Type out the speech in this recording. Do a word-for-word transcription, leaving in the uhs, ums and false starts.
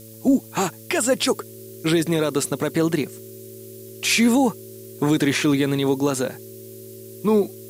«У-а, казачок!» — жизнерадостно пропел Древ. «Чего?» — вытрящил я на него глаза. «Ну,